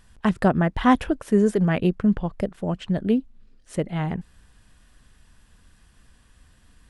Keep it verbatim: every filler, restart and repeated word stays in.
"I've got my patchwork scissors in my apron pocket, fortunately," said Anne.